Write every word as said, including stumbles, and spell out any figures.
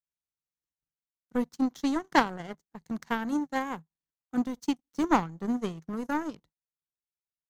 Rwyt ti'n trio'n galed ac yn canu'n dda, ond wyt ti dim ond yn ddeg mlwydd oed.